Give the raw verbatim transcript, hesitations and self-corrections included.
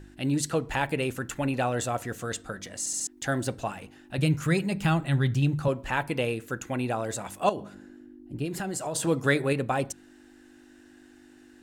and use code PACKADAY for twenty dollars off your first purchase. Terms apply. Again, create an account and redeem code PACKADAY for twenty dollars off. Oh, and Game Time is also a great way to buy t-